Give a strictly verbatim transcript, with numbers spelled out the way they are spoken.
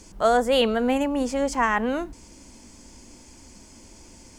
เออสิมันไม่ได้มีชื่อฉัน